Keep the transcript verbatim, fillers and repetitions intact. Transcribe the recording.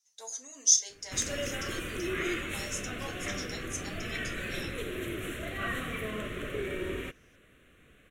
Doch nun schlägt der stellvertretende Bürgermeister plötzlich ganz andere Töne an.